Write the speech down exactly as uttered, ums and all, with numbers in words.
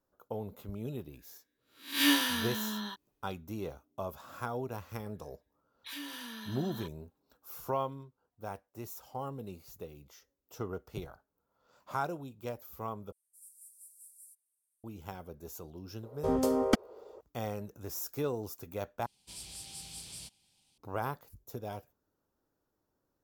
own communities this idea of how to handle moving from that disharmony stage to repair. How do we get from the we have a disillusionment and the skills to get back back to that